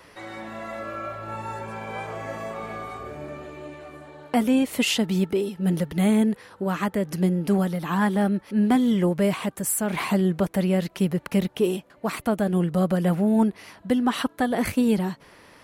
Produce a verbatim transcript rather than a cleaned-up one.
آلاف الشبيبة من لبنان وعدد من دول العالم ملوا باحة الصرح البطريركي ببكركي واحتضنوا البابا لوون بالمحطة الأخيرة